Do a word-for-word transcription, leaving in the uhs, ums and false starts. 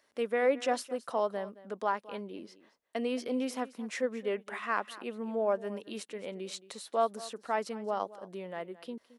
They very justly call them the Black Indies, and these Indies have contributed perhaps even more than the Eastern Indies to swell the surprising wealth of the United Kingdom.